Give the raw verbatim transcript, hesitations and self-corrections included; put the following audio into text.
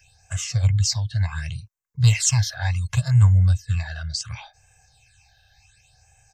الشعر بصوت عالي، بإحساس عالي، وكأنه ممثل على مسرح.